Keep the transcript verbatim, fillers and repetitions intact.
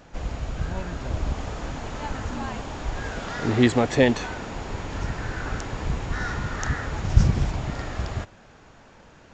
And here's my tent.